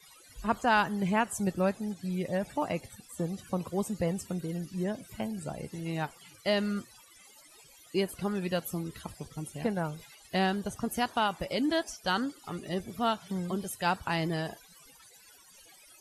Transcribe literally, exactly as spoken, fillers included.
habe da ein Herz mit Leuten, die äh, Voract sind von großen Bands, von denen ihr Fan seid. Ja. Ähm, jetzt kommen wir wieder zum Kraftklub-Konzert. Genau. Ähm, das Konzert war beendet dann am Elbufer hm. und es gab eine